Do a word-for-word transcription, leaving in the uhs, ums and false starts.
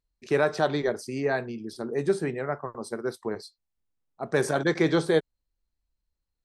siquiera Charly García, ni Luis Al- ellos se vinieron a conocer después, a pesar de que ellos